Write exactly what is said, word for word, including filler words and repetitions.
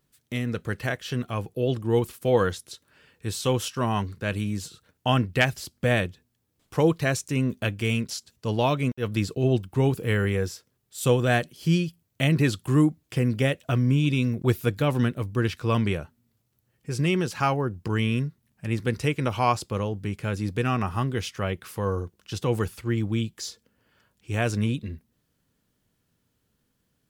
in the protection of old-growth forests is so strong that he's on death's bed protesting against the logging of these old-growth areas so that he and his group can get a meeting with the government of British Columbia. His name is Howard Breen, and he's been taken to hospital because he's been on a hunger strike for just over three weeks. He hasn't eaten.